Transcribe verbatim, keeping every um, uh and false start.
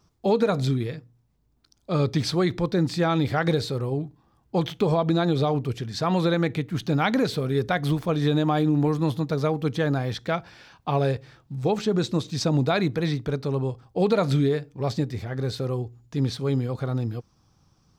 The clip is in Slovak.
odradzuje tých svojich potenciálnych agresorov od toho, aby na ňo zaútočili. Samozrejme, keď už ten agresor je tak zúfalý, že nemá inú možnosť, no tak zaútočí aj na Eška, ale vo všeobecnosti sa mu darí prežiť preto, lebo odradzuje vlastne tých agresorov tými svojimi ochrannými.